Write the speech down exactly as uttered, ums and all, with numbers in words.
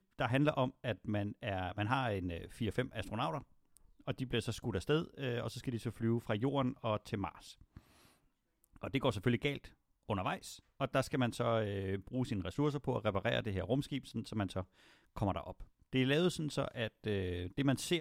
der handler om, at man, er, man har en fire fem astronauter, og de bliver så skudt afsted, øh, og så skal de så flyve fra Jorden og til Mars. Og det går selvfølgelig galt undervejs, og der skal man så øh, bruge sine ressourcer på at reparere det her rumskib, sådan, så man så kommer derop. Det er lavet sådan så, at øh, det man ser